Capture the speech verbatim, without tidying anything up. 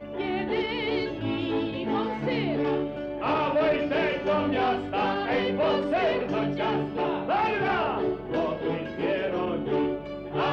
Nie wyślij syna. A Wojtek do miasta, ej, posyp do ciasta.